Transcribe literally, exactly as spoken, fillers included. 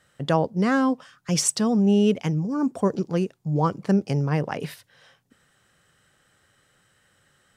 adult now, I still need and, more importantly, want them in my life.